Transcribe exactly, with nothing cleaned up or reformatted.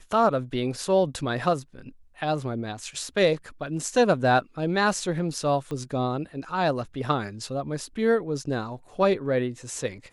thought of being sold to my husband, as my master spake, but instead of that, my master himself was gone, and I left behind, so that my spirit was now quite ready to sink.